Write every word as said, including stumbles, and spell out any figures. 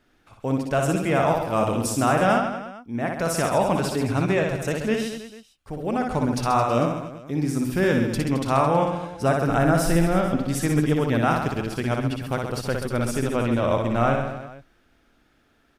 Und da sind wir ja auch gerade. Und Snyder merkt das ja auch und deswegen haben wir ja tatsächlich Corona-Kommentare in diesem Film. Tig Notaro sagt in einer Szene, und die Szene mit ihr wurden ja nachgedreht, deswegen habe ich mich gefragt, ob das vielleicht sogar eine Szene war, die in der Original